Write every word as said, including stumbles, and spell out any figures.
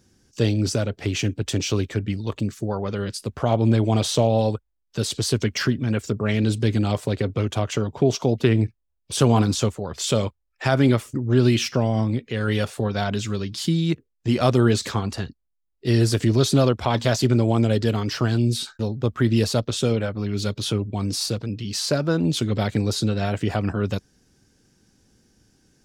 things that a patient potentially could be looking for, whether it's the problem they want to solve, the specific treatment, if the brand is big enough, like a Botox or a CoolSculpting, so on and so forth. So having a really strong area for that is really key. The other is content. Is if you listen to other podcasts, even the one that I did on trends, the, the previous episode, I believe it was episode one seventy-seven. So go back and listen to that if you haven't heard that.